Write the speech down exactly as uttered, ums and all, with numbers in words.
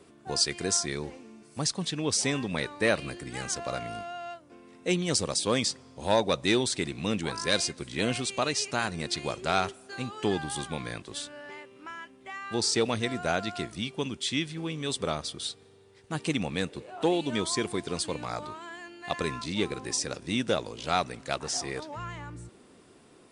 Você cresceu, mas continua sendo uma eterna criança para mim. Em minhas orações, rogo a Deus que Ele mande um exército de anjos para estarem a te guardar em todos os momentos. Você é uma realidade que vi quando tive-o em meus braços. Naquele momento, todo o meu ser foi transformado. Aprendi a agradecer a vida alojada em cada ser.